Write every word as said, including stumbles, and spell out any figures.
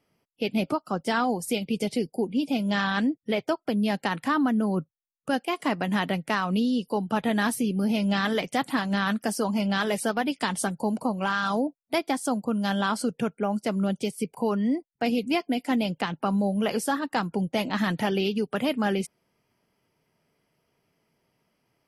เหตุให้พวกเขาเจ้าเสี่ยงที่จะถูกขูดรีดแรงงานและตกเป็นเหยื่อการค้ามนุษย์เพื่อแก้ไขปัญหาดังกล่าวนี้กรมพัฒนาฝีมือแรงงานและจัดหางานกระทรวงแรงงานและสวัสดิการสังคมของลาวได้จัดส่งคนงานลาวสุดทดลองจำนวนเจ็ดสิบคนไปเฮ็ดเวียกในแขนงการประมงและอุตสาหกรรมปรุงแต่งอาหารทะเลอยู่ประเทศมาเลเซีย